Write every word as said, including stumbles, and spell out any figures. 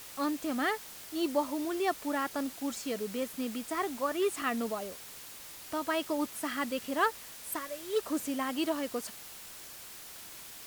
अन्त्यमा यी बहुमूल्य पुरातन कुर्सीहरू बेच्ने विचार गरिछाड्नुभयो। तपाईँको उत्साह देखेर साह्रै खुसी लागिरहेको छ।